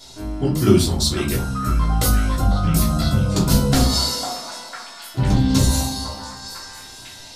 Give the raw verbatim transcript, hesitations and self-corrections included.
und Lösungswege.